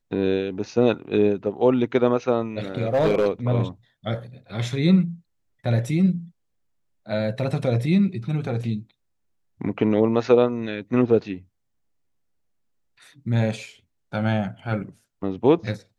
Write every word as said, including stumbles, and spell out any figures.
آه، بس انا آه، طب قول لي كده مثلا آه، اختيارات اختيارات ماشي. اه. ع- عشرين، تلاتين، آه، تلاتة وتلاتين، اتنين وتلاتين. ممكن نقول مثلا اتنين وتلاتين. ماشي تمام حلو. مظبوط. اسأل.